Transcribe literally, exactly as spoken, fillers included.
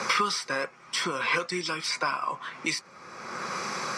First step to a healthy lifestyle is